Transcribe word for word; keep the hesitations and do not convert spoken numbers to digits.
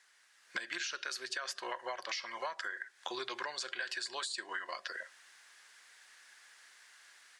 Найбільше те звитязство варто шанувати, коли добром закляті злості воювати.